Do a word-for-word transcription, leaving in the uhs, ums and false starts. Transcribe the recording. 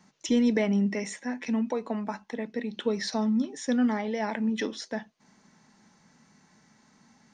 Tieni bene in testa che non puoi combattere per i tuoi sogni se non hai le armi giuste.